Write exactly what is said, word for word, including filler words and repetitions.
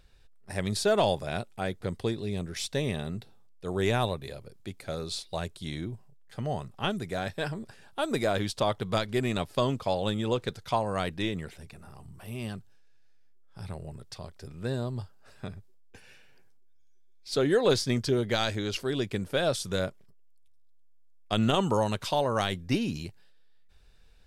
Having said all that, I completely understand the reality of it because, like you, come on, I'm the guy. I'm, I'm the guy who's talked about getting a phone call, and you look at the caller I D, and you're thinking, "Oh man, I don't want to talk to them." So you're listening to a guy who has freely confessed that a number on a caller I D